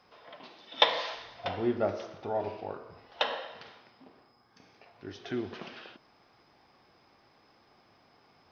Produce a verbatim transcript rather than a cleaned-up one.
I believe that's the throttle port. There's two.